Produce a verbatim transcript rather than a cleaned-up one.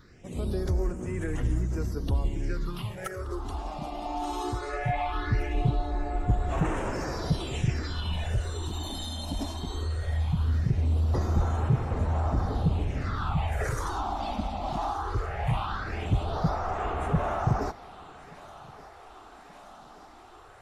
ਥੱਲੇ ਰੋਲਦੀ ਰਹੀ ਜਜ਼ਬਾਤ ਜਦੋਂ ਮੈਂ ਉਦੋਂ